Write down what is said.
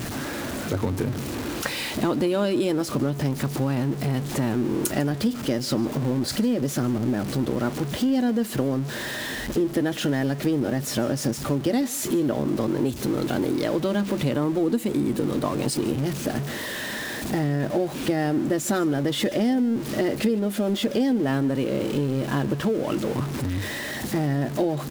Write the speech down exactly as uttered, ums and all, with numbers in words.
relation till det? Ja, det jag genast kommer att tänka på är en, ett, en artikel som hon skrev i samband med att hon då rapporterade från internationella kvinnorättsrörelsens kongress i London nittonhundranio. Och då rapporterade hon både för Idun och Dagens Nyheter. Eh, och eh, det samlade tjugoett eh, kvinnor från tjugoett länder i, i Albert Hall då. Mm. Eh, och